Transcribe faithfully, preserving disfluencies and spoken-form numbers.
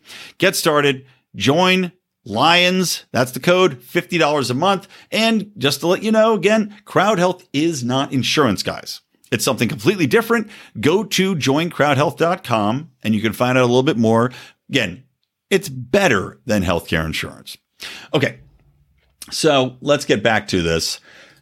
Get started. Join Lions. That's the code, fifty dollars a month. And just to let you know, again, Crowd Health is not insurance, guys. It's something completely different. Go to join crowd health dot com and you can find out a little bit more. Again, it's better than healthcare insurance. Okay, so let's get back to this.